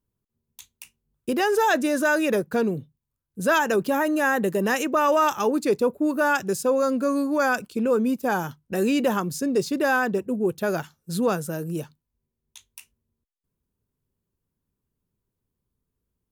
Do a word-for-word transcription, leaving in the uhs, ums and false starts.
Idan za a je Zaria daga Kano, za a ɗauki hanya daga Na'ibawa a wuce ta Kura da sauran garuruwa kilomita ɗari da hamsin da shida da ɗigo tara zuwa Zaria.